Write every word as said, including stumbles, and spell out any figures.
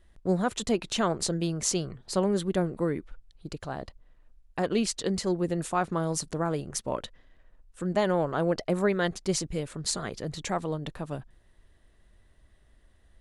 "We'll have to take a chance on being seen, so long as we don't group," he declared. "At least until within five miles of the rallying spot. From then on, I want every man to disappear from sight and to travel undercover."